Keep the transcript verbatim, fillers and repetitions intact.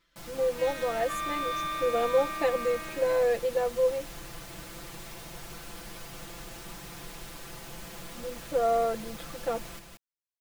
Moment dans la semaine où je peux vraiment faire des plats élaborés. Donc euh, des trucs un peu